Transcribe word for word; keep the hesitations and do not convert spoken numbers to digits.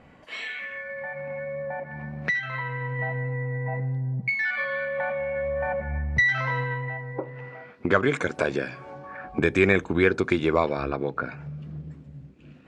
Gabriel Cartaya detiene el cubierto que llevaba a la boca.